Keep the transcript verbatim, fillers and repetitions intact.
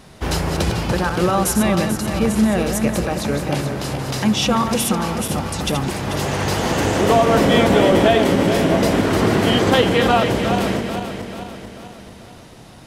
But at the last moment, his nerves get the better of him, and Shark decides not to jump. We've got a refusal, okay? You take him up.